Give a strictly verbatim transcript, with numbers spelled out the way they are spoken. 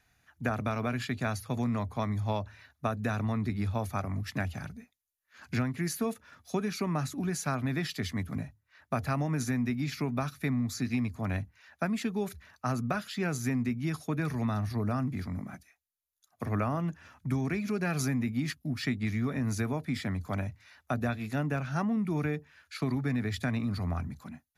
در برابر شکست‌ها و ناکامی‌ها و درماندگی‌ها فراموش نکرده. ژان کریستوف خودش رو مسئول سرنوشتش میدونه و تمام زندگیش رو وقف موسیقی میکنه و میشه گفت از بخشی از زندگی خود رومن رولان بیرون اومده. رولان دوره‌ای رو در زندگیش گوشه‌گیری و انزوا پیشه میکنه و دقیقاً در همون دوره شروع به نوشتن این رمان میکنه.